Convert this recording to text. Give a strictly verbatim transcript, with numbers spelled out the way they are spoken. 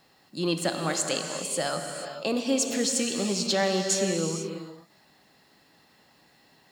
You need something more stable. So in his pursuit, in his journey to